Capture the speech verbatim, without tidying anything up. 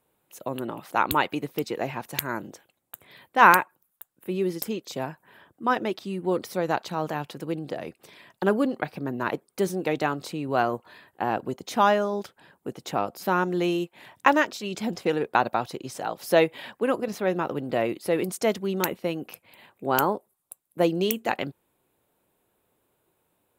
It's on and off. That might be the fidget they have to hand. That, for you as a teacher, might make you want to throw that child out of the window. And I wouldn't recommend that. It doesn't go down too well uh, with the child, with the child's family, and actually you tend to feel a bit bad about it yourself. So we're not going to throw them out the window. So instead we might think, well, they need that